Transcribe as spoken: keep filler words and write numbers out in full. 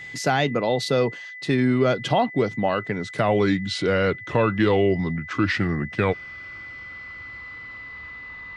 side, but also to uh, talk with Mark and his colleagues at Cargill and the Nutrition and Account